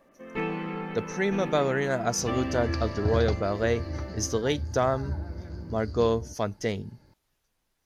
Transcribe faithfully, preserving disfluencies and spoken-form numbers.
The prima ballerina assoluta of the Royal Ballet is the late Dame Margot Fonteyn.